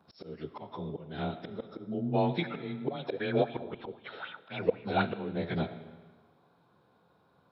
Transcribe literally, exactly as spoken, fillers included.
หรือข้อกังวลนะฮะนั่นก็คือมุมมองที่เกรงว่าจะได้รับผลกระทบนะโดยในขณะ